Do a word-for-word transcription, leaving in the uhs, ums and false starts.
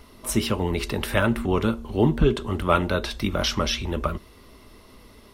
Sicherung nicht entfernt wurde, rumpelt und wandert die Waschmaschine beim